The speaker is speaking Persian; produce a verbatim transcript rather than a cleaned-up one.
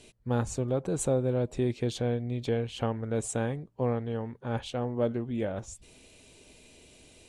محصولات صادراتی کشور نیجر شامل سنگ، اورانیوم، احشام و لوبیا است.